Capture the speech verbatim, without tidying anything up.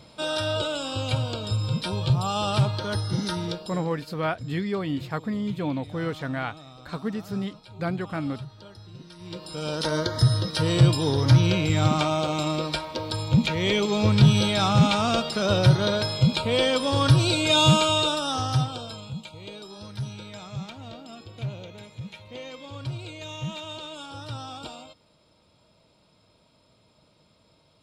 この法律は従業員ひゃくにん以上の雇用者が確実に男女間の